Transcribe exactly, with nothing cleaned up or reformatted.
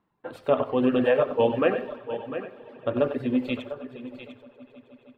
उसका अपोजिट हो जाएगा ऑगमेंट। ऑगमेंट मतलब किसी भी चीज का किसी भी चीज